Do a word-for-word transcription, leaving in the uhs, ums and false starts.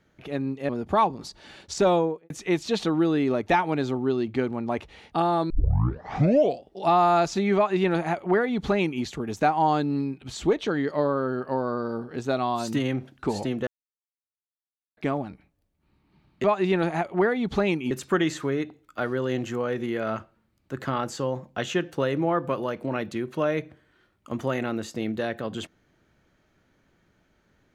and, and the problems. So it's it's just a really like that one is a really good one. Like um cool. Uh, so you've you know where are you playing Eastward? Is that on Switch or or or is that on Steam? Cool. Steam Deck. Going. Well, you know where are you playing? Eastward? It's pretty sweet. I really enjoy the uh, the console. I should play more, but like when I do play, I'm playing on the Steam Deck. I'll just